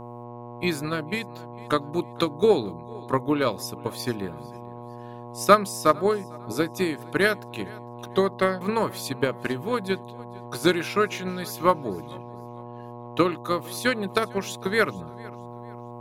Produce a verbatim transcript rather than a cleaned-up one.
Из набит, как будто голым прогулялся по вселенной. Сам с собой, затеяв прятки, кто-то вновь себя приводит к зарешоченной свободе. Только все не так уж скверно.